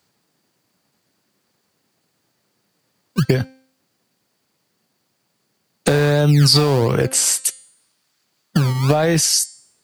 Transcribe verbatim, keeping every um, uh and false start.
Okay. Ähm, so, jetzt weißt